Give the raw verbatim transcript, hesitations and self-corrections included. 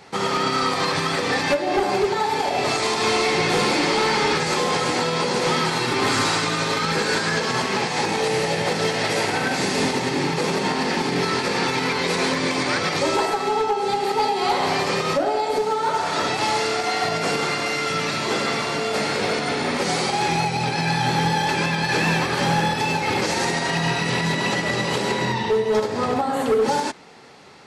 Terima kasih.